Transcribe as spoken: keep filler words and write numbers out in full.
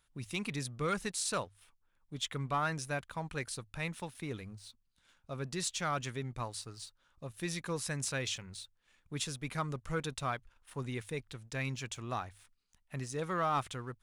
We think it is birth itself which combines that complex of painful feelings, of a discharge of impulses, of physical sensations, which has become the prototype for the effect of danger to life, and is ever after